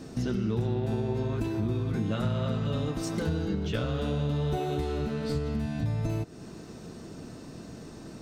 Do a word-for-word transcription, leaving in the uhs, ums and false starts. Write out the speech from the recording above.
The Lord who loves the just.